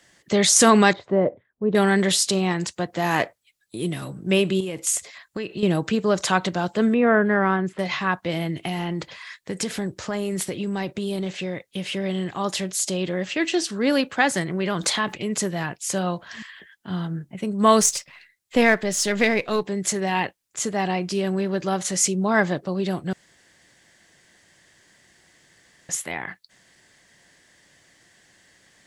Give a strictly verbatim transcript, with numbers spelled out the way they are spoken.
there's so much that we don't understand, but that, you know, maybe it's, we, you know, people have talked about the mirror neurons that happen and the different planes that you might be in if you're, if you're in an altered state, or if you're just really present and we don't tap into that. So um, I think most therapists are very open to that, to that idea. And we would love to see more of it, but we don't know what's there.